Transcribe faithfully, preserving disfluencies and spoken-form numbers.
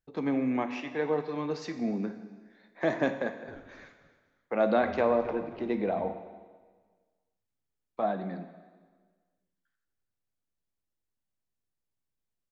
Eu tomei uma xícara e agora estou tomando a segunda. Para dar aquela, aquele grau. Fale, mesmo.